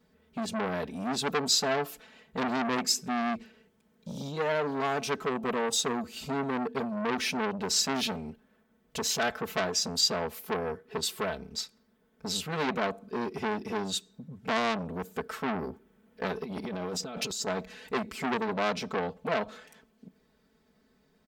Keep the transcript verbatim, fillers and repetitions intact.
He's more at ease with himself, and he makes the, yeah, logical, but also human, emotional decision to sacrifice himself for his friends. This is really about his bond with the crew. Uh, you know, it's not just like a purely logical, well,